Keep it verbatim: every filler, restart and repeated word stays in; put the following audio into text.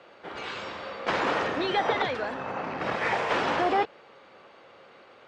逃がさないわ。